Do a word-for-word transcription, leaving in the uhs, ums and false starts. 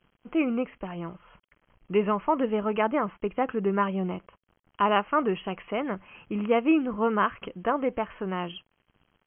C'était une expérience. Les enfants devaient regarder un spectacle de marionnettes. À la fin de chaque scène, il y avait une remarque d'un des personnages.